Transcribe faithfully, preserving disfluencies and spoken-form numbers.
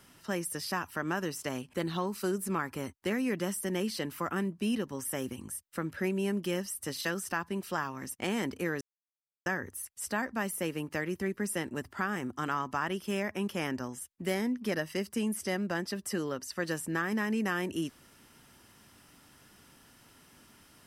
place to shop for Mother's Day than Whole Foods Market. They're your destination for unbeatable savings, from premium gifts to show-stopping flowers and irresistible desserts. Start by saving thirty-three percent with Prime on all body care and candles. Then get a fifteen-stem bunch of tulips for just nine ninety-nine each.